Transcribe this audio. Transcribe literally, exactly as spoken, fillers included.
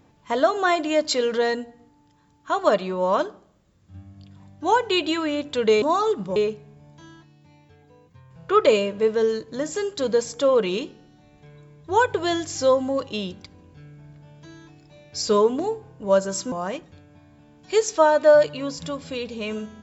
Hello my dear children. How are you all? What did you eat today, small boy? Today we will listen to the story, What Will Somu Eat? Somu was a small boy. His father used to feed him